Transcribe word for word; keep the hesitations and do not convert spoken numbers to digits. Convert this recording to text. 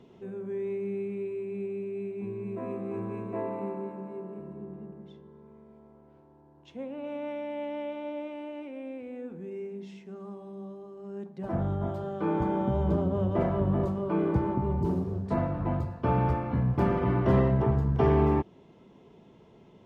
Cherish your doubt.